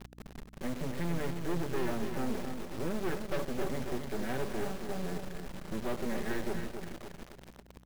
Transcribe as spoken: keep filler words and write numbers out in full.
And continuing through the day on Sunday, we would expect to increase dramatically on Sunday, resulting in areas of